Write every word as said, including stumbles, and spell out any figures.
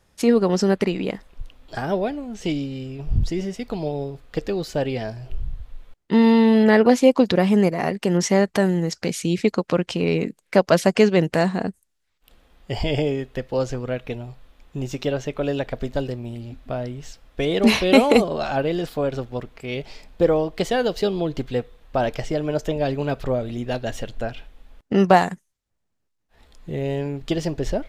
Sí, jugamos una trivia. Ah, bueno, sí, sí, sí, sí, como, ¿qué te gustaría? Mm, algo así de cultura general, que no sea tan específico porque capaz saques ventaja. Te puedo asegurar que no. Ni siquiera sé cuál es la capital de mi país. Pero, pero, haré el esfuerzo porque... Pero que sea de opción múltiple, para que así al menos tenga alguna probabilidad de acertar. Va. Em, ¿quieres empezar?